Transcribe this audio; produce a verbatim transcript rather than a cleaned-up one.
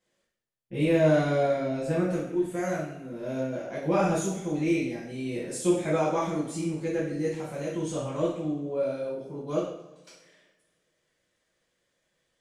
هي زي ما أنت بتقول فعلًا، آآ أجواءها صبح وليل، يعني الصبح بقى بحر وبيسين وكده، بالليل حفلات وسهرات و وخروجات.